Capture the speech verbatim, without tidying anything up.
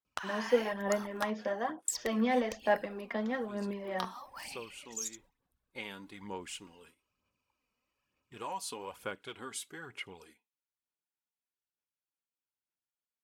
Nauzolanaren emaitza da seinaleztapen bikaina duen bidea. Socially and emotionally. It also affected her spiritually.